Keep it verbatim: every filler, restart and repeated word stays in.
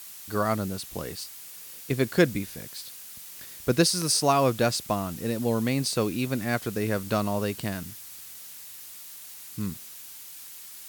ground in this place, if it could be fixed. But this is the Slough of Despond, and it will remain so even after they have done all they can. Hmm.